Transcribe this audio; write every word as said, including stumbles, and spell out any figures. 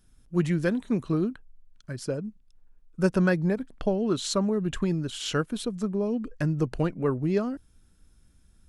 "Would you then conclude," I said, "that the magnetic pole is somewhere between the surface of the globe and the point where we are?"